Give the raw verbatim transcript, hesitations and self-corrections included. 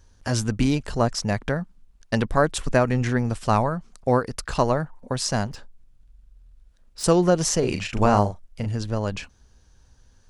As the bee collects nectar and departs without injuring the flower or its color or scent, so let a sage dwell in his village.